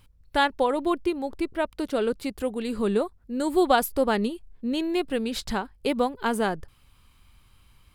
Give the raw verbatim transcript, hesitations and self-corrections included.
তাঁর পরবর্তী মুক্তিপ্রাপ্ত চলচ্চিত্রগুলি হল নুভু বাস্তবানী, নিন্নে প্রেমিষ্ঠা এবং আজাদ।